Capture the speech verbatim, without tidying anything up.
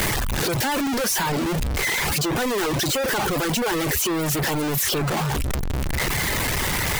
Dotarli do sali, gdzie pani nauczycielka prowadziła lekcję języka niemieckiego.